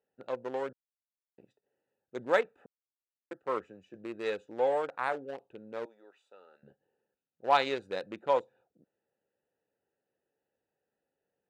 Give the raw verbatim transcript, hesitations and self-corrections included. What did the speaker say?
of the Lord Jesus. The great person should be this: Lord, I want to know your Son. Why is that? Because